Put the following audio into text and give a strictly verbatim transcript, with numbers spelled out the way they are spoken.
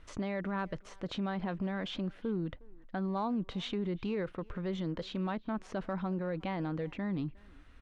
snared rabbits that she might have nourishing food, and longed to shoot a deer for provision that she might not suffer hunger again on their journey.